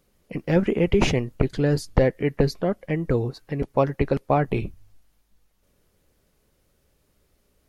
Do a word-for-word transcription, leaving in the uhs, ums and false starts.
In every edition declares that it does not endorse any political party.